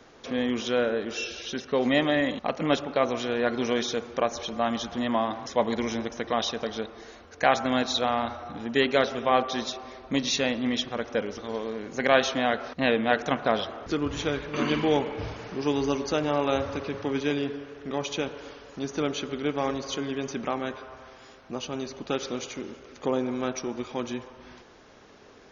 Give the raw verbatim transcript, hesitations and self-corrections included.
Już, że już wszystko umiemy, a ten mecz pokazał, że jak dużo jeszcze pracy przed nami, że tu nie ma słabych drużyn w Ekstraklasie, także każdy mecz trzeba wybiegać, wywalczyć. My dzisiaj nie mieliśmy charakteru, zagraliśmy jak, nie wiem, jak trampkarze. Tylu dzisiaj chyba nie było dużo do zarzucenia, ale tak jak powiedzieli goście, nie stylem się wygrywa, oni strzelili więcej bramek. Nasza nieskuteczność w kolejnym meczu wychodzi